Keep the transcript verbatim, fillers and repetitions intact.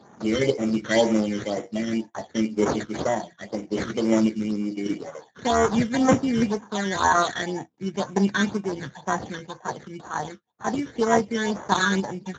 did, and he called me and was like, man, I think this is the song. I think this is the one that me and you do together. So you've been working music for a while, and you've been actively in the profession for quite some time. How do you feel like your sound and